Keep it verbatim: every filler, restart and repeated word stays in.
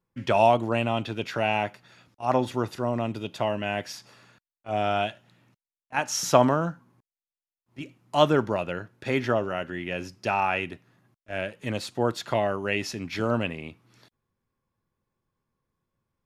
dog ran onto the track. Bottles were thrown onto the tarmacs. Uh, that summer, the other brother, Pedro Rodriguez, died uh, in a sports car race in Germany.